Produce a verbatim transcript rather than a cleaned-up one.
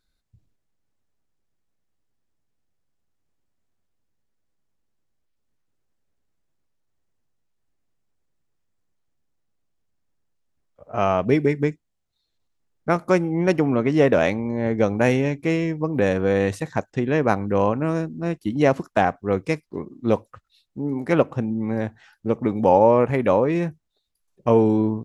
Ờ, biết biết biết. Nó có nói chung là cái giai đoạn ờ, gần đây á, cái vấn đề về sát hạch thi lấy bằng đồ nó nó chuyển giao phức tạp, rồi các luật, cái luật hình luật đường bộ thay đổi. Ừ,